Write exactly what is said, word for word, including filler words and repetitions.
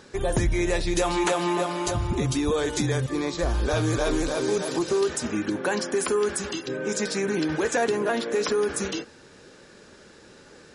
Because she get she dum dum dum. Baby boy to the finisher. Love it, love it, love it. Putoti bidu kanchte soti. Ichi chiri wecha den kanchte shoti.